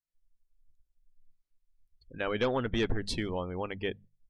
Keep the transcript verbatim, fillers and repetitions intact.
Now we don't want to be up here too long. We want to get